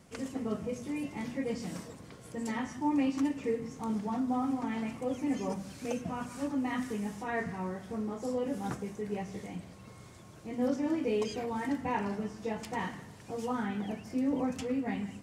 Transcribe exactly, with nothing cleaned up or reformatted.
in both history and tradition. The mass formation of troops on one long line at close interval made possible the massing of firepower from muzzle-loaded muskets of yesterday. In those early days, the line of battle was just that, a line of two or three ranks